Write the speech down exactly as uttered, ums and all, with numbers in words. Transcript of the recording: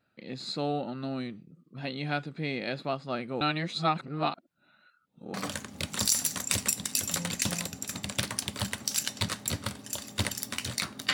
It's so annoying. You have to pay Xbox like go on your stock and buy.